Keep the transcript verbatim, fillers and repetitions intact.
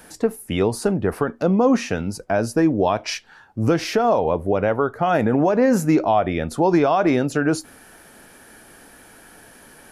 to feel some different emotions as they watch the show of whatever kind. And what is the audience? Well, the audience are just